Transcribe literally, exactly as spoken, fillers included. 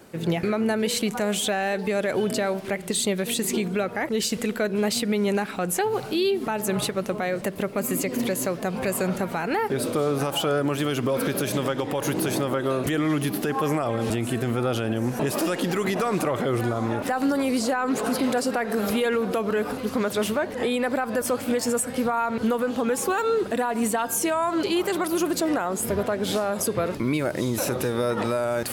Mam na myśli to, że biorę udział praktycznie we wszystkich blogach, jeśli tylko na siebie nie nachodzą i bardzo mi się podobają te propozycje, które są tam prezentowane. Jest to zawsze możliwość, żeby odkryć coś nowego, poczuć coś nowego. Wielu ludzi tutaj poznałem dzięki tym wydarzeniom. Jest to taki drugi dom trochę już dla mnie. Dawno nie widziałam w krótkim czasie tak wielu dobrych krótkometrażówek i naprawdę co chwilę się zaskakiwałam nowym pomysłem, realizacją i też bardzo dużo wyciągnęłam z tego, także super. Miła inicjatywa dla